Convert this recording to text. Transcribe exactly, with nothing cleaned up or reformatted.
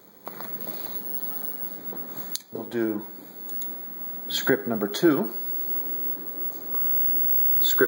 We'll do script number two. Script